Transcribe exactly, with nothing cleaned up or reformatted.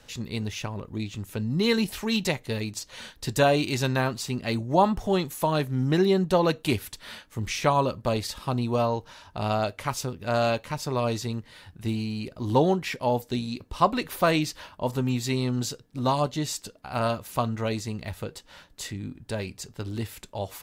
in the Charlotte region for nearly three decades, today is announcing a one point five million dollars gift from Charlotte-based Honeywell, uh, catal uh, catalyzing the launch of the public phase of the museum's largest uh, fundraising effort to date, the Lift Off